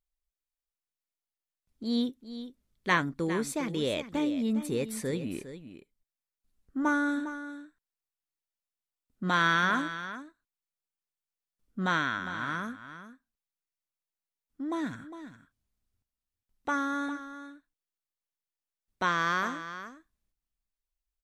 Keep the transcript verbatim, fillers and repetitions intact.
一一朗读下列单音节词语：妈、麻、马、骂、八、拔、